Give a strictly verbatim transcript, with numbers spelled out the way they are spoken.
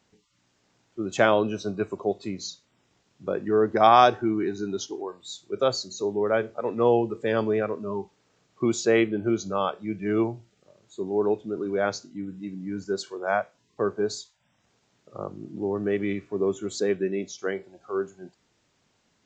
through the challenges and difficulties. But you're a God who is in the storms with us. And so, Lord, I, I don't know the family. I don't know who's saved and who's not. You do. Uh, so, Lord, ultimately we ask that you would even use this for that purpose. Um, Lord, maybe for those who are saved, they need strength and encouragement.